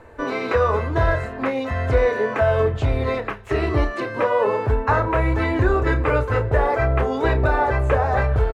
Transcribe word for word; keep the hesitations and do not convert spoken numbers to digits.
Ее нас метели научили ценить тепло, а мы не любим просто так улыбаться.